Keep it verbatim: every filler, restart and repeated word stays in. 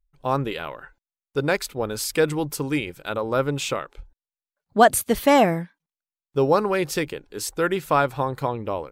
On the hour. The next one is scheduled to leave at eleven sharp. What's the fare? The one-way ticket is thirty-five Hong Kong dollars.